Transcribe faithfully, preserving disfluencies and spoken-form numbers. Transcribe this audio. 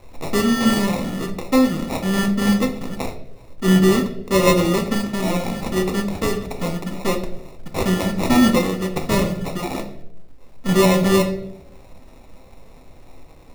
The idea